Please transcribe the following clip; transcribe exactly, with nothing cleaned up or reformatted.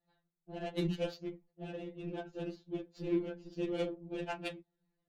interesting in that sense with to to see where we have been